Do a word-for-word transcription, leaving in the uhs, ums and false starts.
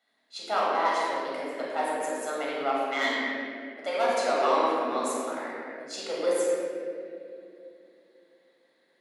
She felt bashful because of the presence of so many rough men, but they left her alone for the most part, and she could listen.